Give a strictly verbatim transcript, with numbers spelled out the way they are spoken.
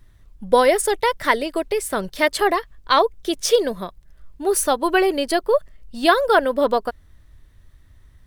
ବୟସଟା ଖାଲି ଗୋଟେ ସଂଖ୍ୟା ଛଡ଼ା ଆଉ କିଛି ନୁହଁ । ମୁଁ ସବୁବେଳେ ନିଜକୁ ୟଙ୍ଗ୍ ଅନୁଭବ କରେ ।